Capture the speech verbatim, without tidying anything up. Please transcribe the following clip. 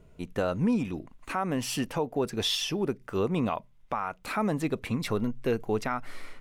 的秘鲁，他们是透过这个食物的革命啊，把他们这个贫穷的国家